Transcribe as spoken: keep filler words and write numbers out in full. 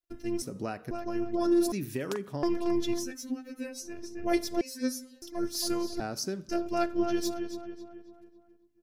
things that black could play with. One is the very calm king g six. Look at this. White spaces are so passive that black will just